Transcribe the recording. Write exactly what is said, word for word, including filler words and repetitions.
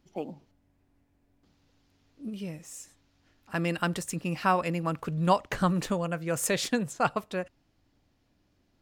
thing. Yes. I mean, I'm just thinking how anyone could not come to one of your sessions after